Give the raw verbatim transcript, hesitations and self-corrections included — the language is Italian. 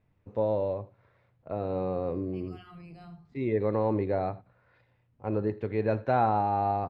un po' ehm, Economica. sì, economica. Hanno detto che in realtà